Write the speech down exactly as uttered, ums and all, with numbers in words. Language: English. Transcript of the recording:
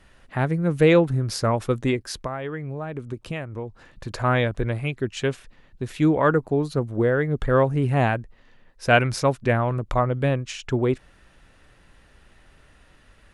Having availed himself of the expiring light of the candle to tie up in a handkerchief the few articles of wearing apparel he had, sat himself down upon a bench to wait.